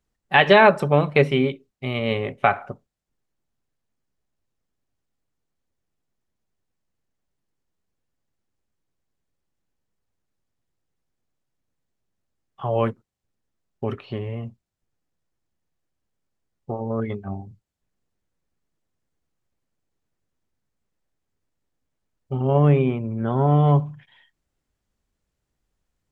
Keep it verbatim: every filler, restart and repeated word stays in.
Allá supongo que sí, eh, facto. Ay, ¿por qué? Uy, no. Uy, no.